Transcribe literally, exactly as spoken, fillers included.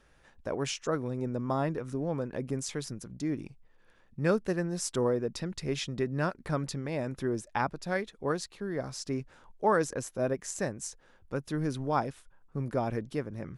that were struggling in the mind of the woman against her sense of duty. Note that in this story, the temptation did not come to man through his appetite or his curiosity or his aesthetic sense, but through his wife, whom God had given him.